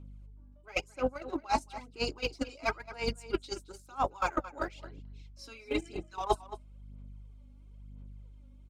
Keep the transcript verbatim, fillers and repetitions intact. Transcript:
Right, so we're the western gateway to the Everglades, which is the saltwater portion. So you're going to see dolphins.